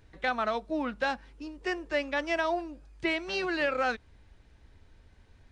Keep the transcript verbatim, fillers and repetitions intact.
cámara oculta intenta engañar a un temible radio.